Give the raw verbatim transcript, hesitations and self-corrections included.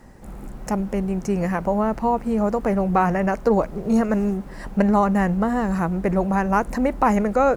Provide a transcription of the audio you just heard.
จำเป็นจริงๆอะค่ะเพราะว่าพ่อพี่เขาต้องไปโรงพยาบาลแล้วนะตรวจเนี่ยมันมันรอนานมากค่ะมันเป็นโรงพยาบาลรัฐถ้าไม่ไปมันก็